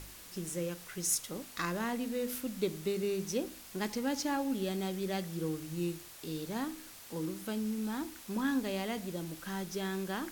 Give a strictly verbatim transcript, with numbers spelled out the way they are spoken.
kkiriza ya Kristo abaali beefudde ebbereegye nga tebakyawulira na biragiro bye, era oluvannyuma Mwanga yalagira Mukaajanga